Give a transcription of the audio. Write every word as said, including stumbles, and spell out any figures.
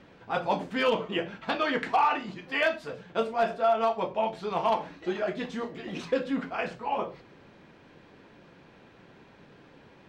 I'm, I'm feeling you. I know your body, you're dancing. That's why I started out with bumps in the hump. So I get you, get you guys going.